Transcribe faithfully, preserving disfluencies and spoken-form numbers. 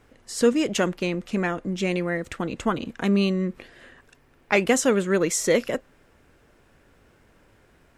Soviet Jump Game came out in January of twenty twenty. I mean, I guess I was really sick at